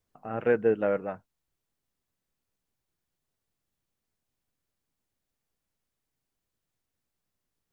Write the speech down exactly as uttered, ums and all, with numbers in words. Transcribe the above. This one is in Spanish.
A Red Dead, la verdad.